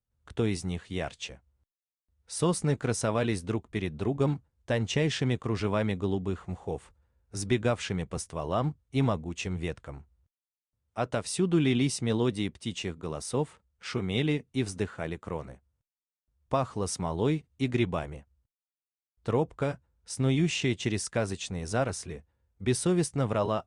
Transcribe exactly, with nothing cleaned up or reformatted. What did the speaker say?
кто из них ярче. Сосны красовались друг перед другом тончайшими кружевами голубых мхов, сбегавшими по стволам и могучим веткам. Отовсюду лились мелодии птичьих голосов, шумели и вздыхали кроны. Пахло смолой и грибами. Тропка, снующая через сказочные заросли, бессовестно врала